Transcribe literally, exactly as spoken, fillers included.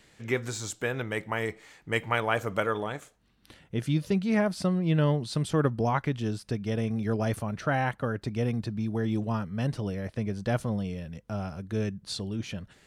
give this a spin and make my make my life a better life. If you think you have some, you know, some sort of blockages to getting your life on track or to getting to be where you want mentally, I think it's definitely an, uh, a good solution.